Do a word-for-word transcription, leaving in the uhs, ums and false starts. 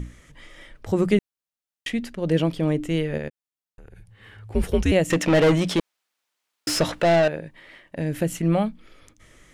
provoquer des chutes pour des gens qui ont été euh, confrontés à cette maladie qui ne sort pas euh, euh, facilement.